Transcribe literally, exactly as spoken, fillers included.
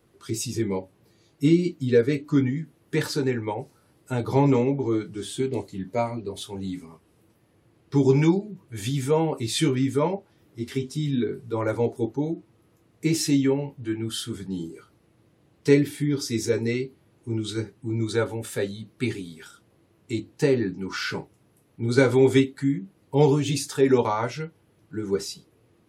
précisément. Et il avait connu personnellement un grand nombre de ceux dont il parle dans son livre. Pour nous, vivants et survivants, écrit-il dans l'avant-propos, essayons de nous souvenir. Telles furent ces années où nous, où nous avons failli périr, et tels nos chants. Nous avons vécu, enregistré l'orage, le voici.